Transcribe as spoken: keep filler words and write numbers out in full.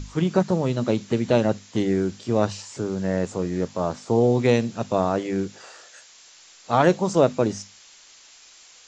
振り方もなんか行ってみたいなっていう気はするね。そういうやっぱ草原、やっぱああいう、あれこそやっぱり